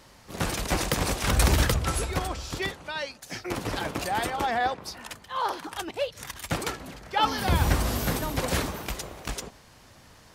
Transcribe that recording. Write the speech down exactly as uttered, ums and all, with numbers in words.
Your shit, mate! Okay, I helped. Oh, I'm hit! Going out!